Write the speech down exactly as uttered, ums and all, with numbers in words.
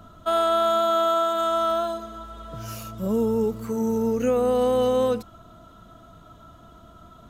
O kuro